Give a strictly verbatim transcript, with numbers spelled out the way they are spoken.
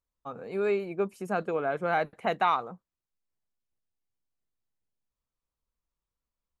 好的，因为一个披萨对我来说还太大了。